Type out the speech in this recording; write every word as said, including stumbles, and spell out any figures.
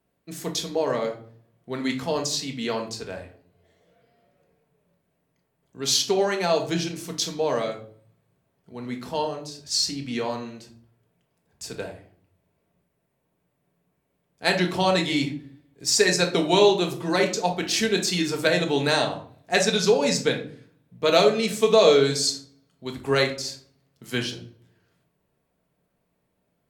for tomorrow when we can't see beyond today. Restoring our vision for tomorrow when we can't see beyond today. Andrew Carnegie says that the world of great opportunity is available now, as it has always been, but only for those with great vision.